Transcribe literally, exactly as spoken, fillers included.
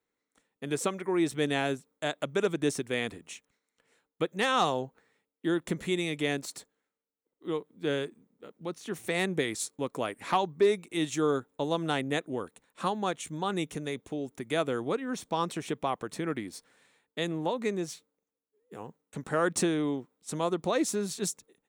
and to some degree has been as at a bit of a disadvantage. But now you're competing against, you know, the what's your fan base look like? How big is your alumni network? How much money can they pull together? What are your sponsorship opportunities? And Logan is, you know, compared to some other places, just